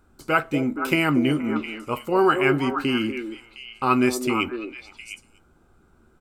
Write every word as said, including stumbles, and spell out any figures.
expecting Cam Newton, the former M V P, on this team.